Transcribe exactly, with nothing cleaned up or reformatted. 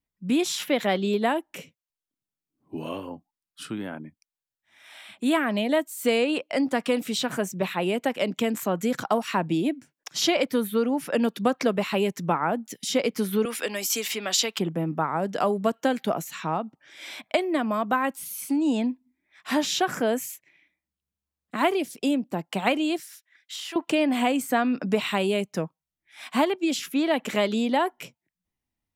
بيشفي غليلك. واو، شو يعني؟ يعني let's say أنت كان في شخص بحياتك، إن كان صديق أو حبيب، شاءت الظروف إنه تبطلوا بحياة بعض، شاءت الظروف إنه يصير في مشاكل بين بعض أو بطلتوا أصحاب، إنما بعد سنين هالشخص عرف قيمتك، عرف شو كان هيثم بحياته. هل بيشفي لك غليلك؟